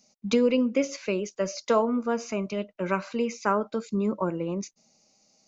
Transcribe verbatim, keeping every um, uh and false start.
During this phase the storm was centered roughly south of New Orleans.